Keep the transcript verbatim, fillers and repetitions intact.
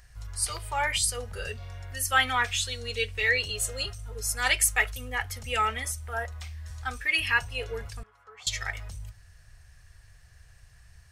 So far, so good. This vinyl actually weeded very easily. I was not expecting that, to be honest, but I'm pretty happy it worked on the first try.